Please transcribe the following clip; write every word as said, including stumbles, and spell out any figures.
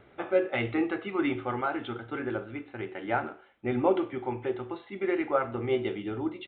È il tentativo di informare i giocatori della Svizzera italiana nel modo più completo possibile riguardo media videoludici